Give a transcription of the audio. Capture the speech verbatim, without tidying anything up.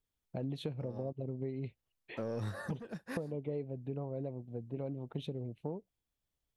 قال لي اه. شهرباء ضرب ايه. اه. وانا جاي بديلهم علب، بديله علب كشري من فوق.